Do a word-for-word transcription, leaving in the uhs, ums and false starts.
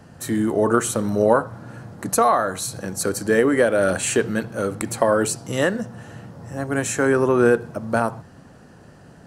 to order some more guitars. And so today we got a shipment of guitars in, and I'm going to show you a little bit about